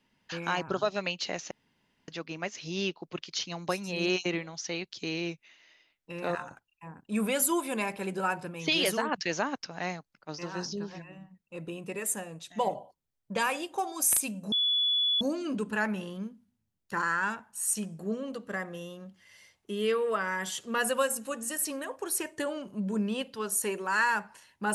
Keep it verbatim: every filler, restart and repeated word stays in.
É. Ai, provavelmente essa é de alguém mais rico, porque tinha um banheiro Sim. e não sei o quê. É, Então, é. E o Vesúvio, né? Aquele do lado também, sim, Vesúvio. exato, exato. É, por causa do É, então Vesúvio. é, é bem interessante. É. Bom, daí como segundo para mim, tá? Segundo para mim, eu acho. Mas eu vou, vou dizer assim, não por ser tão bonito, sei lá, mas